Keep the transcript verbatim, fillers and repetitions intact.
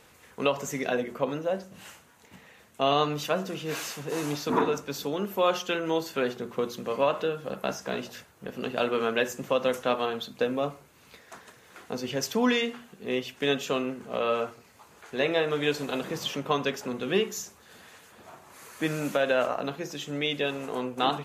Und auch, dass ihr alle gekommen seid. Ähm, ich weiß nicht, ob ich jetzt mich so gut als Person vorstellen muss. Vielleicht nur kurz ein paar Worte. Ich weiß gar nicht, wer von euch alle bei meinem letzten Vortrag da war im September. Also ich heiße Tuli. Ich bin jetzt schon äh, länger immer wieder so in anarchistischen Kontexten unterwegs. Bin bei der anarchistischen Medien- und Nachrichten